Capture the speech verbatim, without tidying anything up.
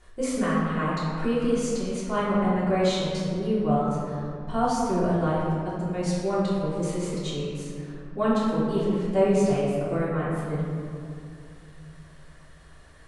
This man had, previous to his final emigration to the New World, passed through a life of the most wonderful vicissitudes, wonderful even for those days of romance and